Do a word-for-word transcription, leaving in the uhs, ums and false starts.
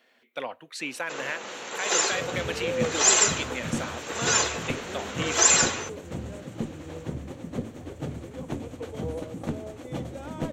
ตลอดทุกซีซั่นนะฮะใครสนใจโปรแกรมบัญชีหรือธุรกิจเนี่ยสามารถติดต่อที่